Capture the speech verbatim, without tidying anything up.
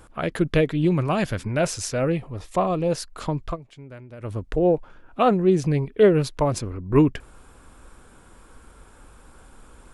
I could take a human life if necessary, with far less compunction than that of a poor, unreasoning, irresponsible brute.